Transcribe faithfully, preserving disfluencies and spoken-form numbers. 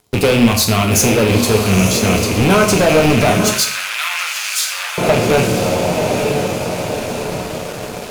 game last night, and I think they were talking about United. United are on the bench.